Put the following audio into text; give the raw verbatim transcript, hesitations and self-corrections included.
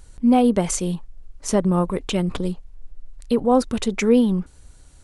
"Nay, Bessie," said Margaret gently. "It was but a dream.